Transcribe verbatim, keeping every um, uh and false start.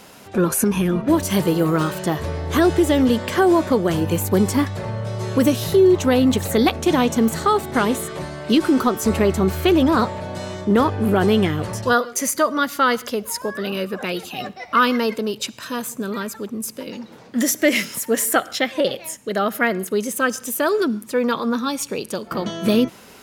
Blossom Hill, whatever you're after, help is only Co-op away this winter. With a huge range of selected items half price, you can concentrate on filling up, not running out. Well, to stop my five kids squabbling over baking, I made them each a personalised wooden spoon. The spoons were such a hit with our friends, we decided to sell them through not on the high street dot com. They